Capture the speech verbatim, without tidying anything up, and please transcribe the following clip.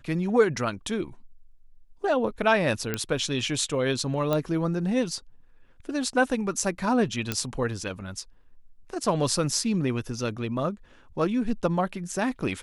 And you were drunk, too. Well, what could I answer, especially as your story is a more likely one than his? For there's nothing but psychology to support his evidence. That's almost unseemly with his ugly mug, while you hit the mark exactly